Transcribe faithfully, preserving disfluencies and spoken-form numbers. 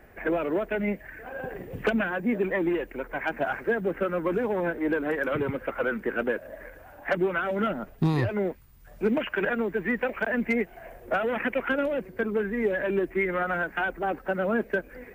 الحوار الوطني ثم عديد الآليات اللي اقترحتها أحزاب وسنبلغها إلى الهيئة العليا المستقلة للانتخابات. نحبوا نعاونوها لأنه المشكلة أنه تجي تلقى أنت حتى القنوات التلفزيونية التي معناها ساعات بعض القنوات